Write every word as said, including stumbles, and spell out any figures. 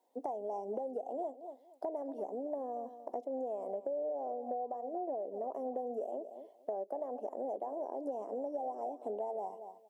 Toàn làm đơn giản à. Có năm thì ảnh ở trong nhà này cứ mua bánh rồi nấu ăn đơn giản. Rồi có năm thì ảnh lại đón ở nhà ảnh ở Gia Lai á. Thành ra là